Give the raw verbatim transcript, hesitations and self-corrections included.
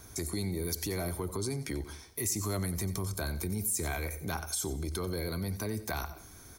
e quindi respirare qualcosa in più, è sicuramente importante iniziare da subito, avere la mentalità